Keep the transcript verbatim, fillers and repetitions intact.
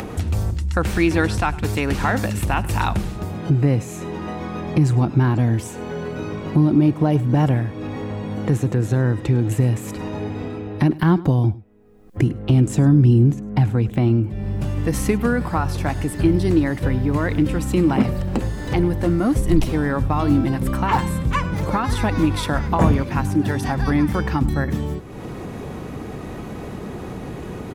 Her freezer stocked with Daily Harvest, that's how. This is what matters. Will it make life better? Does it deserve to exist? At Apple, the answer means everything. The Subaru Crosstrek is engineered for your interesting life, and with the most interior volume in its class, Crosstrek makes sure all your passengers have room for comfort.